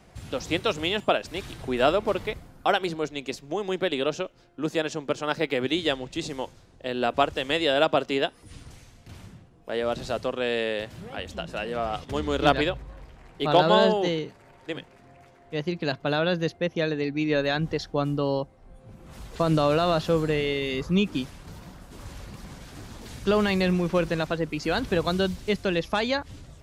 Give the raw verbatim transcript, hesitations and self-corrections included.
doscientos minions para Sneaky. Cuidado porque ahora mismo Sneaky es muy muy peligroso. Lucian es un personaje que brilla muchísimo en la parte media de la partida. Va a llevarse esa torre... Ahí está, se la lleva muy muy rápido. Y como... De... Dime. Quiero decir que las palabras de Special del vídeo de antes cuando... Cuando hablaba sobre Sneaky. Cloud nine es muy fuerte en la fase Pixie Bands, pero cuando esto les falla...